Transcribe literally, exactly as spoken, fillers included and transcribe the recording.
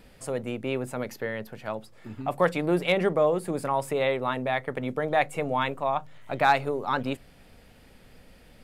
Also a D B with some experience, which helps. Mm-hmm. Of course, you lose Andrew Bose, who was an All C A A linebacker, but you bring back Tim Wineclaw, a guy who on defense